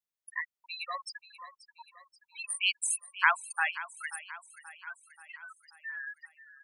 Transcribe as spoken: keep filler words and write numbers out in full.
Outside, outside, outside, outside, outside, outside.